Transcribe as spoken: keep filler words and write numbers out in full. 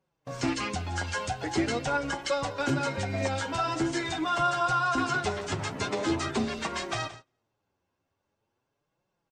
Te quiero tanto cada día más y más.